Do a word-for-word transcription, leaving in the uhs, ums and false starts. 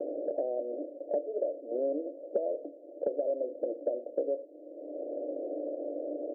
Um, I'll give it a room start, because that'll make some sense for this.